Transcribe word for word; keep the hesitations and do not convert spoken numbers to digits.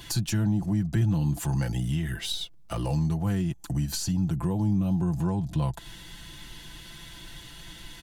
It's a journey we've been on for many years. Along the way, we've seen the growing number of roadblocks